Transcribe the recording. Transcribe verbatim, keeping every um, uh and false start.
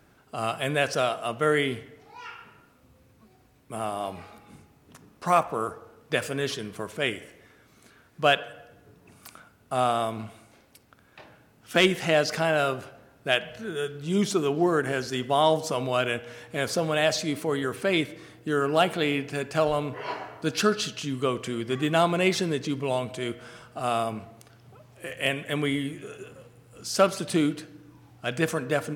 Uh, and that's a, a very um, proper definition for faith. But um, faith has kind of, that uh, use of the word has evolved somewhat. And, and if someone asks you for your faith, you're likely to tell them the church that you go to, the denomination that you belong to. Um, and, and we substitute a different definition